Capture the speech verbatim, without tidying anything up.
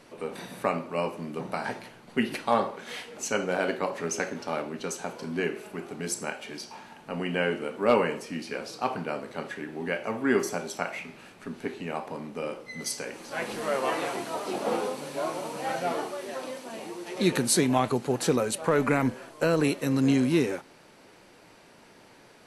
the front rather than the back. We can't send the helicopter a second time, we just have to live with the mismatches. And we know that railway enthusiasts up and down the country will get a real satisfaction from picking up on the mistakes. Thank you very much. You can see Michael Portillo's programme early in the new year